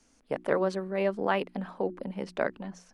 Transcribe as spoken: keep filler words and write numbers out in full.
Yet there was a ray of light and hope in his darkness.